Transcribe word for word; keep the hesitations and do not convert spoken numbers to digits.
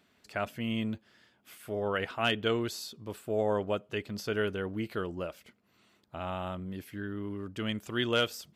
caffeine for a high dose before what they consider their weaker lift. Um, if you're doing three lifts,